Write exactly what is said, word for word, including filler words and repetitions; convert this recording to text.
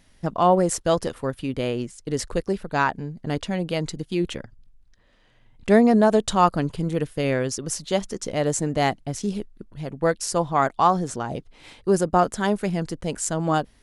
I have always felt it for a few days. It is quickly forgotten, and I turn again to the future. During another talk on kindred affairs, it was suggested to Edison that, as he had worked so hard all his life, it was about time for him to think somewhat